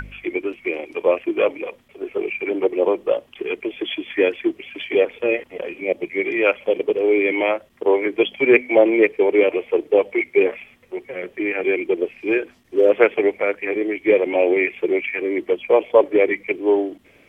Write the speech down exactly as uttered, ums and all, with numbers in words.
في مدرسة دراسة دابنا مثلا شرين ببنا ردا بس شيء سياسي وبس سياسة يعني بجورية أصلا بدوية ما روي دستوري كمان يكوري على الصدق بيش بيح وكانتي هريم درسة لأساس وكانتي هريم مش ديار ما وي سلوش هريم بس فار صار دياري كذو